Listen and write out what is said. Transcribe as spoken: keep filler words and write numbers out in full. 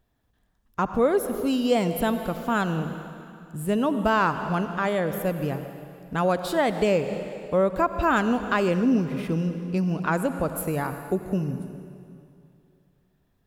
Aporisifo yi entam kafan zeno ba hon ayaresabea na wɔkyerɛ dɛ ɔreka paa no ayɛ no mu hwehwɛmu ehu adze pɔte a okum.